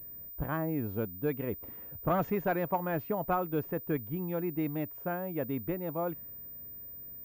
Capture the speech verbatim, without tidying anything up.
treize degrés. Francis, à l'information, on parle de cette guignolée des médecins. Il y a des bénévoles